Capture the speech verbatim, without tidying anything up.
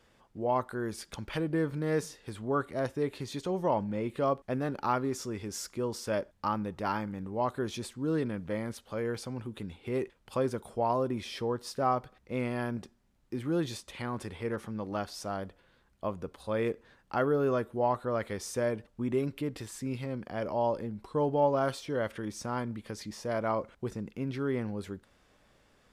Walker's competitiveness, his work ethic, his just overall makeup, and then obviously his skill set on the diamond. Walker is just really an advanced player, someone who can hit, plays a quality shortstop, and is really just a talented hitter from the left side of the plate. I really like Walker. Like I said, we didn't get to see him at all in Pro Ball last year after he signed because he sat out with an injury and was re-